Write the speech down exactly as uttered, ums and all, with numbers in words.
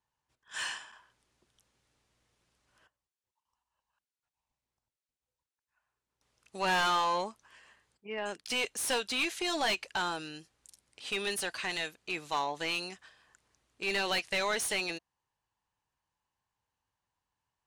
Well, yeah. Do you, so do you feel like um humans are kind of evolving? You know, like they always saying in